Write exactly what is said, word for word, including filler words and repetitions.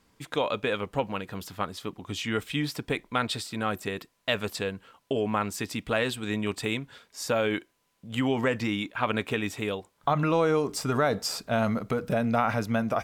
You've got a bit of a problem when it comes to fantasy football because you refuse to pick Manchester United, Everton or Man City players within your team. So you already have an Achilles heel. I'm loyal to the Reds, um, but then that has meant that